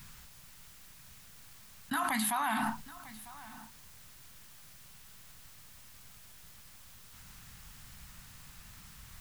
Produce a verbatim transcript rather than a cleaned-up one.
Não, pode falar. Não, pode falar.